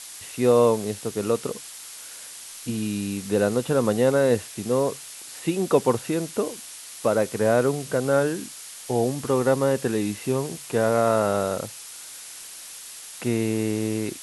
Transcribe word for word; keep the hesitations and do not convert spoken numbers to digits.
y esto que el otro. Y de la noche a la mañana destinó cinco por ciento para crear un canal o un programa de televisión que haga que,